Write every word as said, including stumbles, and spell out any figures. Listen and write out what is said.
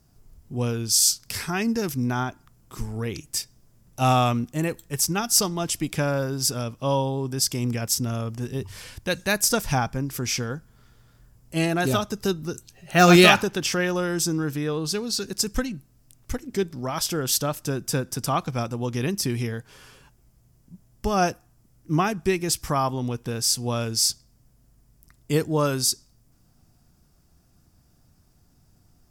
was kind of not great. Um, and it, it's not so much because of, oh, this game got snubbed. It, that that stuff happened for sure. And I yeah. thought that the, the hell I yeah. thought that the trailers and reveals, it was it's a pretty pretty good roster of stuff to, to to talk about that we'll get into here. But my biggest problem with this was it was